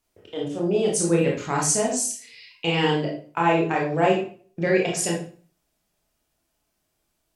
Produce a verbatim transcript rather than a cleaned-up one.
And for me, it's a way to process. And I, I write very extensively